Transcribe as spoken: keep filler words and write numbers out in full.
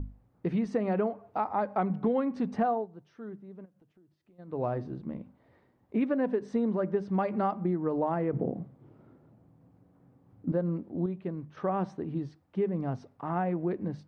if he's saying, I don't, I, I'm going to tell the truth even if the truth scandalizes me, even if it seems like this might not be reliable, then we can trust that he's giving us eyewitness